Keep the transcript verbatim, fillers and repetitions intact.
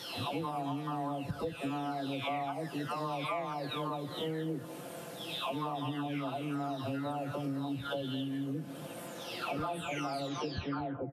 اللهم وفقنا لطاعتك وطاعة رسولك اللهم اجعلنا هداة مهتدين. اللهم صل على سيدنا